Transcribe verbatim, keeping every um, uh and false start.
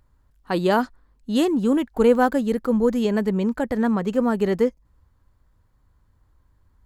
ஐயா, ஏன் யூனிட் குறைவாக இருக்கும்போது எனது மின் கட்டணம் அதிகமாகிறது?